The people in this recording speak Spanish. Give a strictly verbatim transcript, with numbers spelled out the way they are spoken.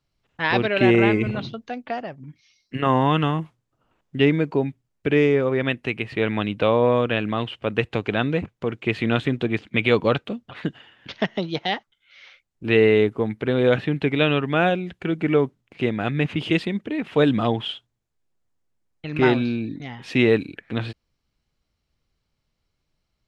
Ah, pero las porque RAM no son tan caras. no, no. Y ahí me compré, obviamente, que sea el monitor, el mousepad de estos grandes, porque si no siento que me quedo corto. ¿Ya? Le compré así un teclado normal, creo que lo que más me fijé siempre fue el mouse. El Que mouse. el, Ya. sí, el, no sé,